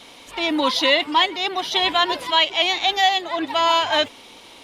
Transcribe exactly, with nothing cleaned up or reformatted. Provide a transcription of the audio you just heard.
Demoschild. Mein Demoschild war mit zwei Engeln und war äh